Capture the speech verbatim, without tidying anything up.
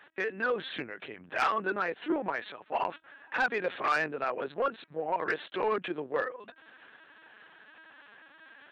It no sooner came down than I threw myself off, happy to find that I was once more restored to the world.